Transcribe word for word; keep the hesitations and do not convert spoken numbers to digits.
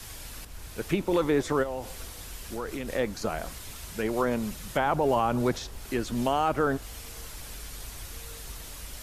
The people of Israel were in exile. They were in Babylon, which is modern